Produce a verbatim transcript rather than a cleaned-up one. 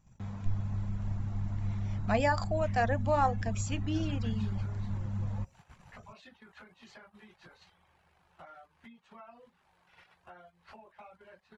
Моя охота, рыбалка в Сибири.